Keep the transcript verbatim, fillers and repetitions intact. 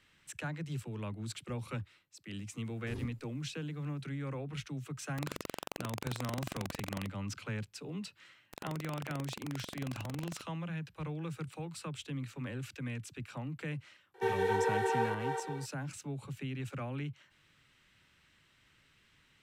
Gegen die Vorlage ausgesprochen. Das Bildungsniveau werde mit der Umstellung auf noch drei Jahre Oberstufe gesenkt. Und auch die Personalfrage ist noch nicht ganz geklärt. Und auch die Aargauische Industrie- und Handelskammer hat Parolen für die Volksabstimmung vom elften März bekannt gegeben. Unter anderem sagt sie Nein zu sechs Wochen Ferien für alle.